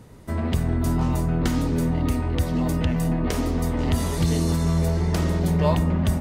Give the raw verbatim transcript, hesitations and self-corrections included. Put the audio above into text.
uh, I mean it's stop right now, and this is stop